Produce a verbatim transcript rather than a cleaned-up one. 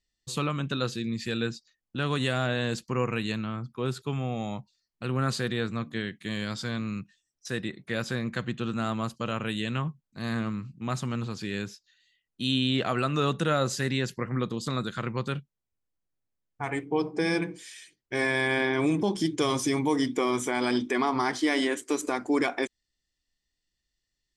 solamente las iniciales, luego ya es puro relleno. Es como algunas series, ¿no? Que, que hacen serie, que hacen capítulos nada más para relleno. Em, más o menos así es. Y hablando de otras series, por ejemplo, ¿te gustan las de Harry Potter? Harry Potter, eh, un poquito, sí, un poquito. O sea, la- el tema magia y esto está cura,